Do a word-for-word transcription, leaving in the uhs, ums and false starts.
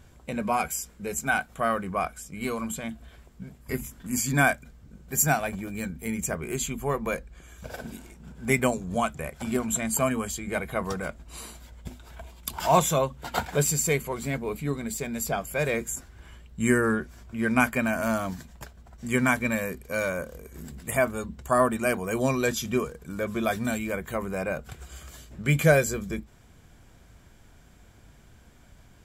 in a box that's not priority box. You get what I'm saying? If it's not, it's not like you get any type of issue for it, but they don't want that. You get what I'm saying? So anyway, so you got to cover it up. Also, let's just say, for example, if you were going to send this out FedEx, you're you're not gonna um, you're not gonna uh, have a priority label. They won't let you do it. They'll be like, no, you got to cover that up because of the